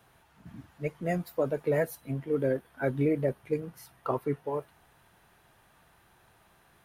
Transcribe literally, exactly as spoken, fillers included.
Nicknames for the class included "Ugly Ducklings", "Coffee Pot".